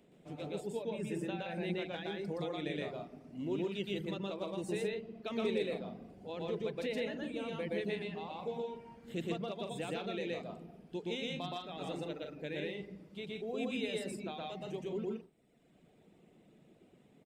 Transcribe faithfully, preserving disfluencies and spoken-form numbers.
क्योंकि उसको अभी जिंदा रहने का टाइम थोड़ा मिलेगा, मुल्क की खिदमत का वक्त उसे कम मिलेगा। और जो बच्चे हैं ना यहाँ बैठे हुए, आपको खिदमत का वक्त ज्यादा मिलेगा। तो एक बात का आज़म करें कि कोई भी ऐसी ताकत जो मुल्क